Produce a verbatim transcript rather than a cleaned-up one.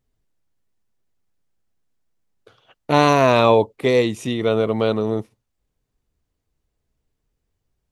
Ah, ok, sí, Gran Hermano.